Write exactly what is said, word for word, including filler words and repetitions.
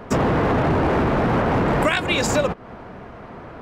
Gravity is still a